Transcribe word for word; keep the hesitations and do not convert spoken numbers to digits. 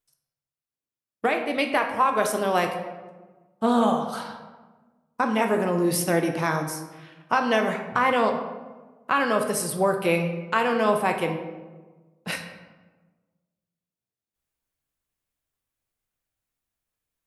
Right? They make that progress and they're like, oh, I'm never going to lose thirty pounds. I'm never, I don't, I don't know if this is working. I don't know if I can.